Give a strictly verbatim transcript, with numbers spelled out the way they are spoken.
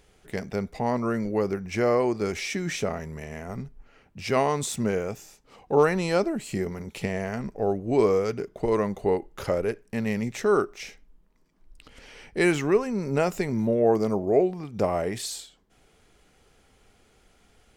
Then pondering whether Joe the shoeshine man, John Smith, or any other human can or would, quote-unquote, cut it in any church. It is really nothing more than a roll of the dice